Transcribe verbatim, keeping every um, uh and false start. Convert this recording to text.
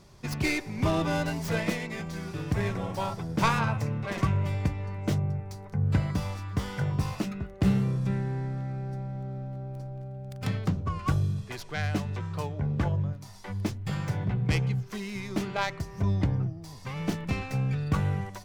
Just keep moving and singing to the rhythm of the pipes playing. This ground's a cold woman, make you feel like a fool.